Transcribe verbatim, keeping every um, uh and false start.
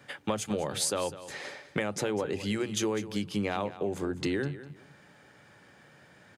much more. So, man, I'll tell you what, if you enjoy geeking out over deer,